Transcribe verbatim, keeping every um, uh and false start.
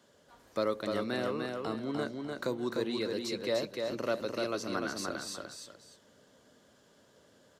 Però Canyamel, amb una cabuderia de xiquet, repetia les amenaces.